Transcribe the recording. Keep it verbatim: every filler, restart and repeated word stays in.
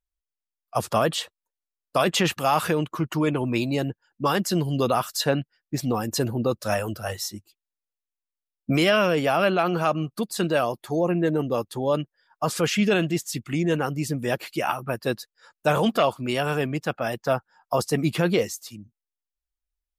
Auf Deutsch: Deutsche Sprache und Kultur in Rumänien neunzehnhundertachtzehn bis neunzehnhundertdreiunddreißig. Mehrere Jahre lang haben Dutzende Autorinnen und Autoren aus verschiedenen Disziplinen an diesem Werk gearbeitet, darunter auch mehrere Mitarbeiter aus dem I K G S-Team.